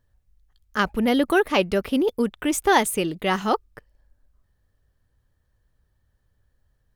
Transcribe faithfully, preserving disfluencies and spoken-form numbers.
আপোনালোকৰ খাদ্যখিনি উৎকৃষ্ট আছিল গ্ৰাহক